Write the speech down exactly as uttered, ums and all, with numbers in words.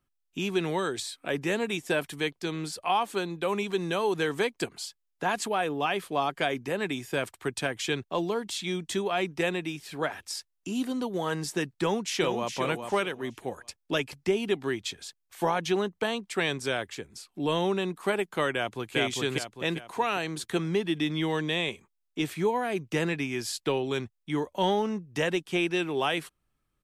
Even worse, identity theft victims often don't even know they're victims. That's why LifeLock Identity Theft Protection alerts you to identity threats, even the ones that don't show don't up show on a credit report, like data breaches, fraudulent bank transactions, loan and credit card applications, applica- applica- and applica- crimes committed in your name. If your identity is stolen, your own dedicated life